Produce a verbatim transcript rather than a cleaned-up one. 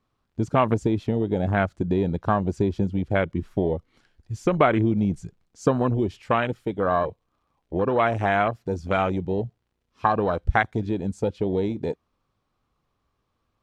This conversation we're going to have today and the conversations we've had before is somebody who needs it. Someone who is trying to figure out, what do I have that's valuable? How do I package it in such a way that